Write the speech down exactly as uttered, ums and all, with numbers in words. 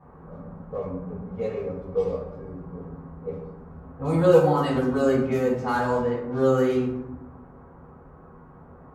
from the beginning of the build up to the end. And we really wanted a really good title that really